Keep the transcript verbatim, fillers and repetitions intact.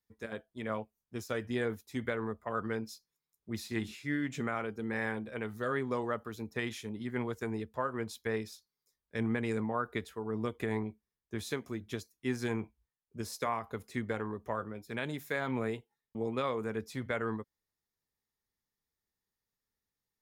that, you know, this idea of two bedroom apartments, we see a huge amount of demand and a very low representation, even within the apartment space. In many of the markets where we're looking, there simply just isn't the stock of two bedroom apartments. And any family will know that a two bedroom